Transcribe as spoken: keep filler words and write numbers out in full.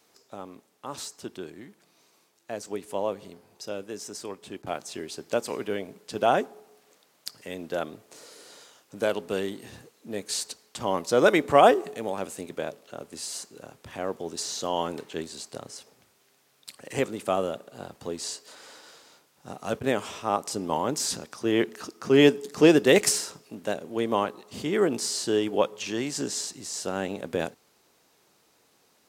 um, us to do as we follow him. So there's the sort of two-part series. So that's what we're doing today, and um, that'll be next time. So let me pray, and we'll have a think about uh, this uh, parable, this sign that Jesus does. Heavenly Father, uh, please uh, open our hearts and minds, uh, clear, clear, clear the decks, that we might hear and see what Jesus is saying about